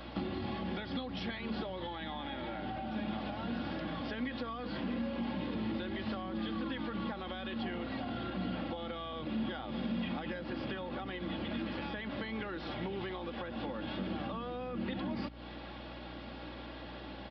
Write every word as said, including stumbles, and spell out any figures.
There's no chainsaw going on in there. Same guitars. Same guitars. Just a different kind of attitude. But uh, yeah, I guess it's still, I mean, same fingers moving on the fretboard. Uh, it was